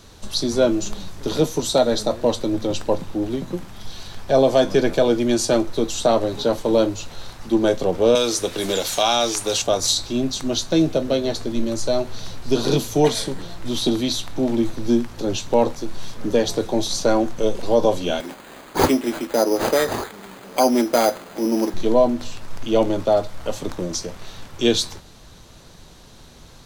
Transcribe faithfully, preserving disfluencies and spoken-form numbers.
Precisamos de reforçar esta aposta no transporte público. Ela vai ter aquela dimensão que todos sabem, que já falamos do Metrobus, da primeira fase, das fases seguintes, mas tem também esta dimensão de reforço do serviço público de transporte desta concessão uh, rodoviária. Simplificar o acesso, aumentar o número de quilómetros e aumentar a frequência. Este